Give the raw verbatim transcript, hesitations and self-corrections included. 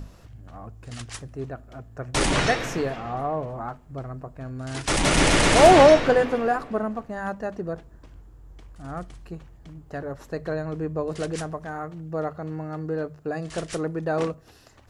Oke, nampaknya tidak terdeteksi ya. Oh, Akbar nampaknya mah. Oh, oh, kelihatan oleh Akbar nampaknya. Hati-hati, Bar. Oke, cari obstacle yang lebih bagus lagi. Nampaknya Akbar akan mengambil flanker terlebih dahulu.